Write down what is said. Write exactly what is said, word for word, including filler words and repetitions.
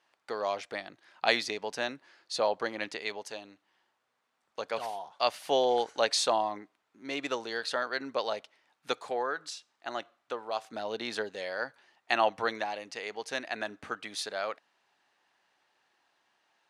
GarageBand. I use Ableton, so I'll bring it into Ableton, like a, oh. a full like song. Maybe the lyrics aren't written, but like the chords and like the rough melodies are there, and I'll bring that into Ableton and then produce it out.